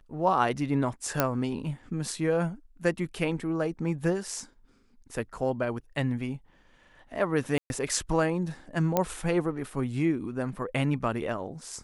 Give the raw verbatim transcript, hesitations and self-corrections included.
"Why did you not tell me, monsieur, that you came to relate me this?" said Colbert with envy. "Everything is explained, and more favourably for you than for anybody else."